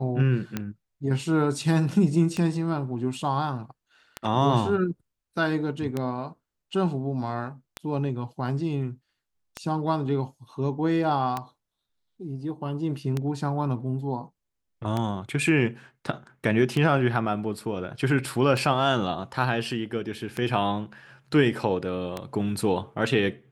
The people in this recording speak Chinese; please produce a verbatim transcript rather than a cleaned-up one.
嗯嗯，也是千历经千辛万苦就上岸了。我哦是在一个这个政府部门儿做那个环境相关的这个合规啊，以及环境评估相关的工作。哦，就是他感觉听上去还蛮不错的，就是除了上岸了，他还是一个就是非常对口的工作，而且